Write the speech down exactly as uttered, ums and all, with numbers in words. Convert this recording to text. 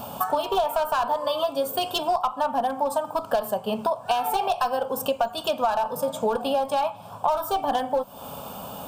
कोई भी ऐसा साधन नहीं है जिससे कि वो अपना भरण पोषण खुद कर सके। तो ऐसे में अगर उसके पति के द्वारा उसे छोड़ दिया जाए और उसे भरण पोषण